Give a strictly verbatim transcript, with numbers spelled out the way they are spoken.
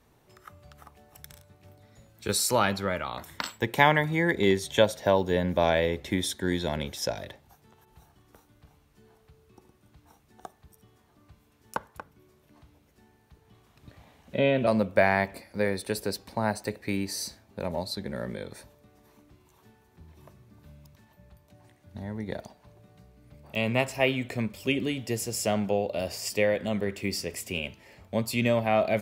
Just slides right off. The counter here is just held in by two screws on each side. And on the back, there's just this plastic piece that I'm also going to remove. There we go. And that's how you completely disassemble a Starrett number two sixteen. Once you know how